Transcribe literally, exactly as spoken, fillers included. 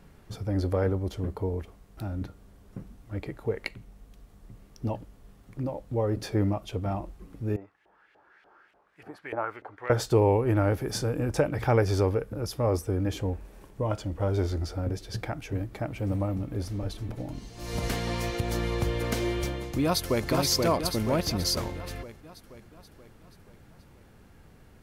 So things available to record and make it quick. Not, not worry too much about the if it's being over compressed or, you know, if it's uh, the technicalities of it. As far as the initial writing process is concerned, it's just capturing capturing the moment is the most important. We asked where Guy starts when writing a song.